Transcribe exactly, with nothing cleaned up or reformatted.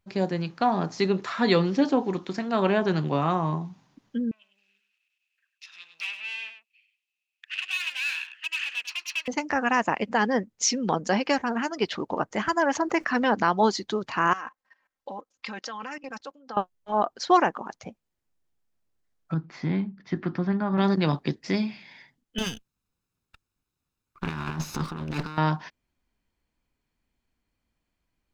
해야 되니까 지금 다 연쇄적으로 또 생각을 해야 되는 거야. 음. 생각을 하자. 일단은 집 먼저 해결을 하는 게 좋을 것 같아. 하나를 선택하면 나머지도 다 어, 결정을 하기가 조금 더 수월할 것 같아. 그렇지. 집부터 생각을 하는 게 맞겠지? 응. 그래, 알았어. 그럼 내가